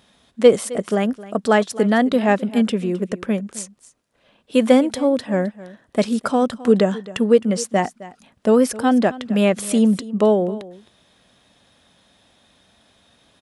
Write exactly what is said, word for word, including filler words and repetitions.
This, at length, obliged the nun to have an interview with the prince. He then told her that he called Buddha to witness that, though his conduct may have seemed bold,